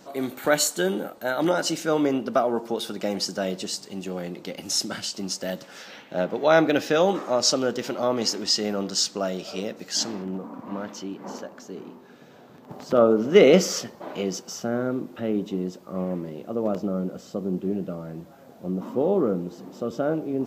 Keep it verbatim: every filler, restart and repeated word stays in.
In Preston, uh, I'm not actually filming the battle reports for the games today, just enjoying getting smashed instead. Uh, but what I'm going to film are some of the different armies that we're seeing on display here, because some of them look mighty sexy. So this is Sam Page's army, otherwise known as Southern Dunedain on the forums. So Sam, you can